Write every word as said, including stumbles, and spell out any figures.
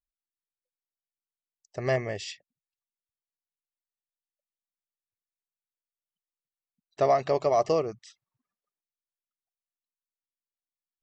تمام ماشي. طبعا كوكب عطارد.